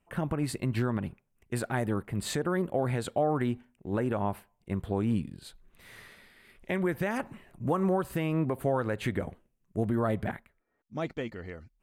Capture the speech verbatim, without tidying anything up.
companies in Germany is either considering or has already laid off employees. And with that, one more thing before I let you go. We'll be right back. Mike Baker here.